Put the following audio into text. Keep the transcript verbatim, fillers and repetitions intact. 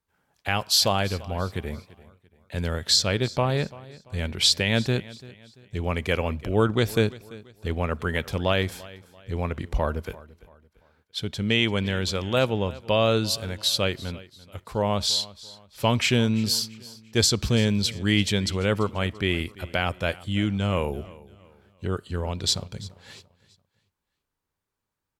outside of marketing, and they're excited by it. They understand it. They want to get on board with it. They want to bring it to life. They want to be part of it. So to me, when there's a level of buzz and excitement across functions, disciplines, regions, whatever it might be about that, you know you're you're onto something.